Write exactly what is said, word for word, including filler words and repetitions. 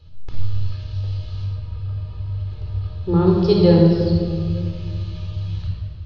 манки денс